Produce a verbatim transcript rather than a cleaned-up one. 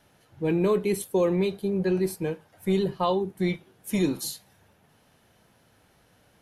One note is for making the listener feel how tweet feels.